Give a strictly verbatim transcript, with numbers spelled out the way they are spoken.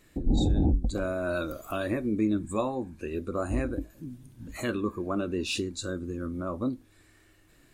And uh, I haven't been involved there, but I have had a look at one of their sheds over there in Melbourne.